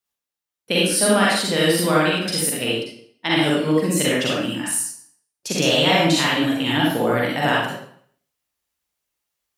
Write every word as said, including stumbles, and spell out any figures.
Thanks so much to those who already participate, and I hope you will consider joining us. Today I am chatting with Anna Ford about the